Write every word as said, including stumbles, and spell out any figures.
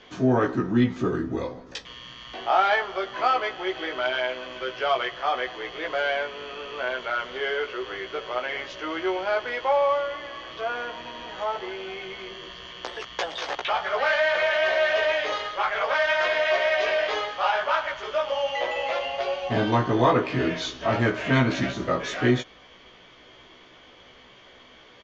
before I could read very well. I'm the Comic Weekly Man, the jolly Comic Weekly Man, and I'm here to read the funnies to you happy boys and hotties. Rocket away, rocket away, fly rocket to the moon. And like a lot of kids, I had fantasies about space.